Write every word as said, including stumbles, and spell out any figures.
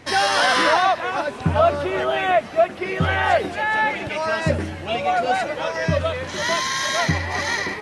Good Keelan! Good Keelan! Will he get closer? Will he get closer?